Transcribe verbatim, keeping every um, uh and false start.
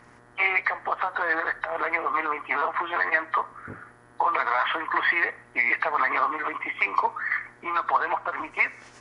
eh, Campo Santo debe haber estado el año dos mil veintidós en funcionamiento, con retraso inclusive, y hoy estamos en el año dos mil veinticinco, y no podemos permitir